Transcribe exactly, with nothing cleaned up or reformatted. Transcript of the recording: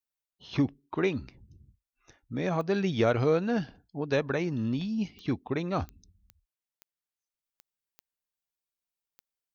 tjukling. Vi hadde liarhøne, og det ble ni tjuklinger.